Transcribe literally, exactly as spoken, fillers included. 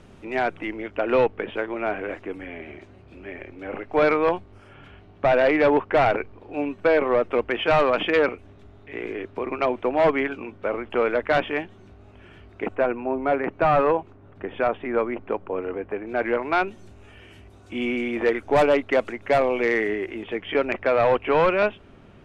Iñati, Mirta López, algunas de las que me, me, me recuerdo, para ir a buscar un perro atropellado ayer eh, por un automóvil, un perrito de la calle, que está en muy mal estado, que ya ha sido visto por el veterinario Hernán, y del cual hay que aplicarle inyecciones cada ocho horas,